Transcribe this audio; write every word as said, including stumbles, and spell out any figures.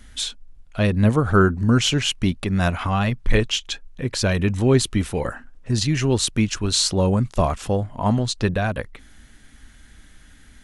I had never heard Mercer speak in that high-pitched, excited voice before. His usual speech was slow and thoughtful, almost didactic.